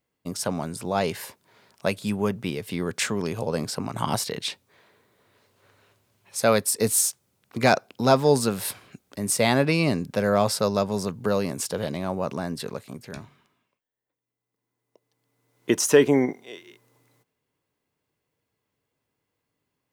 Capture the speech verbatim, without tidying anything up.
someone's life like you would be if you were truly holding someone hostage. So it's it's got levels of insanity and that are also levels of brilliance depending on what lens you're looking through. It's taking